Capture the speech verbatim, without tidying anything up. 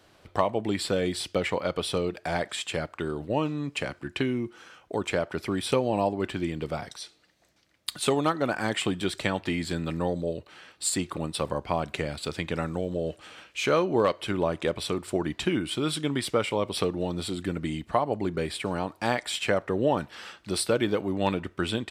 Probably say special episode Acts chapter one, chapter two, or chapter three, so on all the way to the end of Acts. So we're not going to actually just count these in the normal sequence of our podcast. I think in our normal show, we're up to like episode forty-two. So this is going to be special episode one. This is going to be probably based around Acts chapter one, the study that we wanted to present